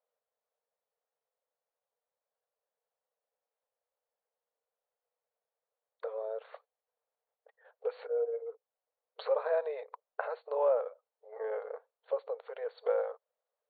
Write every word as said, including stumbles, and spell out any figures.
اه عارف. بس آه، بصراحة يعني حاسس ان هو فاست اند فيريوس بقى